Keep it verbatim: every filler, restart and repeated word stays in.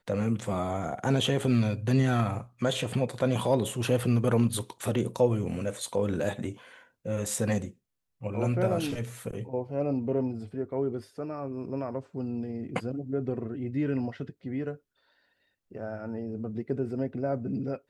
تمام. فانا شايف ان الدنيا ماشيه في نقطه تانية خالص، وشايف ان بيراميدز فريق قوي ومنافس قوي للاهلي آه، السنه دي. ولا هو انت فعلا شايف ايه؟ هو فعلا بيراميدز فريق قوي، بس انا اللي انا اعرفه ان الزمالك بيقدر يدير الماتشات الكبيره. يعني قبل كده الزمالك لعب